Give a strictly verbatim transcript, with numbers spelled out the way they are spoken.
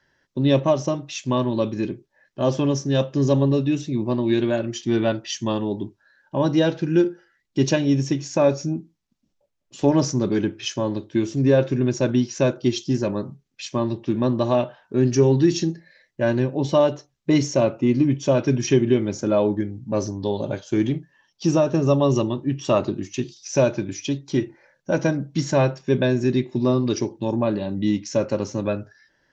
Bunu yaparsam pişman olabilirim. Daha sonrasını yaptığın zaman da diyorsun ki bu bana uyarı vermişti ve ben pişman oldum. Ama diğer türlü geçen yedi sekiz saatin sonrasında böyle bir pişmanlık duyuyorsun. Diğer türlü mesela bir iki saat geçtiği zaman pişmanlık duyman daha önce olduğu için yani o saat beş saat değil de üç saate düşebiliyor mesela o gün bazında olarak söyleyeyim. Ki zaten zaman zaman üç saate düşecek, iki saate düşecek ki zaten bir saat ve benzeri kullanım da çok normal yani bir iki saat arasında ben